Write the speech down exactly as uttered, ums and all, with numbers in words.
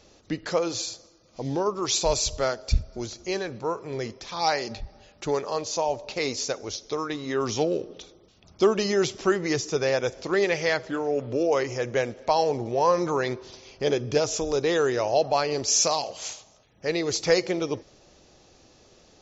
because a murder suspect was inadvertently tied to an unsolved case that was thirty years old. thirty years previous to that, a three and a half year old boy had been found wandering in a desolate area all by himself. And he was taken to the